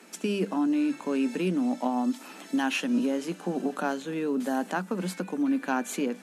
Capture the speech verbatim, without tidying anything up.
Svi oni koji brinu o našem jeziku ukazuju da takva vrsta komunikacije